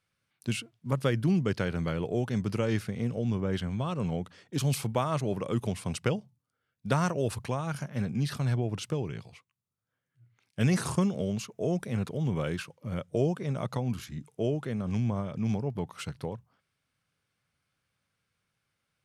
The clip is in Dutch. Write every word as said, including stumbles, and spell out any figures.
Dus wat wij doen bij Tijd en Weilen, ook in bedrijven, in onderwijs en waar dan ook, is ons verbazen over de uitkomst van het spel. Daarover klagen en het niet gaan hebben over de spelregels. En ik gun ons, ook in het onderwijs, uh, ook in de accountancy, ook in, nou, noem, maar, noem maar op welke sector,